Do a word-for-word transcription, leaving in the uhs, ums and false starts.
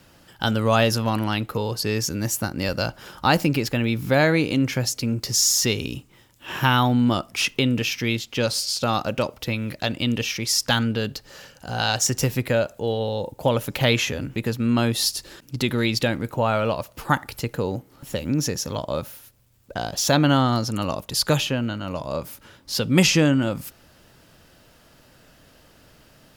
and the rise of online courses and this, that and the other, I think it's going to be very interesting to see how much industries just start adopting an industry standard uh, certificate or qualification, because most degrees don't require a lot of practical things. It's a lot of uh, seminars and a lot of discussion and a lot of submission of